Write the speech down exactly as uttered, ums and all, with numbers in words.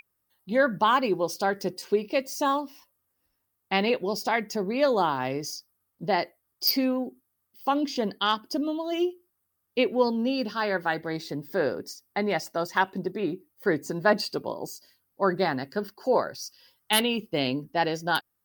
your body will start to tweak itself, and it will start to realize that to function optimally, it will need higher vibration foods. And yes, those happen to be fruits and vegetables, organic, of course. Anything that is not